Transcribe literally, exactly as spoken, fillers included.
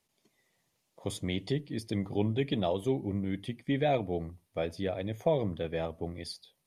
Kosmetik ist im Grunde genauso unnötig wie Werbung, weil sie ja eine Form der Werbung ist.